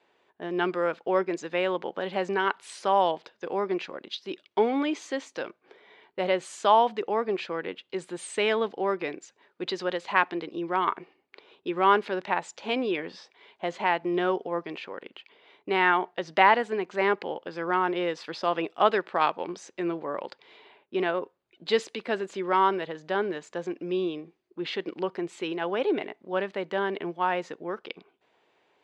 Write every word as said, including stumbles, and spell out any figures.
a number of organs available, but it has not solved the organ shortage. The only system that has solved the organ shortage is the sale of organs, which is what has happened in Iran. Iran, for the past ten years, has had no organ shortage. Now, as bad as an example as Iran is for solving other problems in the world, you know, just because it's Iran that has done this doesn't mean we shouldn't look and see, now, wait a minute, what have they done and why is it working?